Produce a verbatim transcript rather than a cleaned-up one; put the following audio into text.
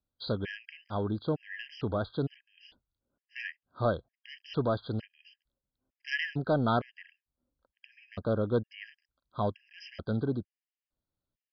सगळ्यांत आवडीचो सुभाषचंद्र हय सुभाषचंद्र आमकां नार म्हाका रगत हांव स्वातंत्र्य दिता